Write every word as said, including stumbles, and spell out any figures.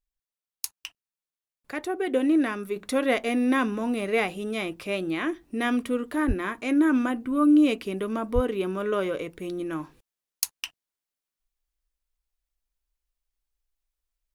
Kata obedo ni Nam Victoria en nam mong'ere ahinya e Kenya, Nam Turkana en nam maduong'ie kendo maborie moloyo e pinyno.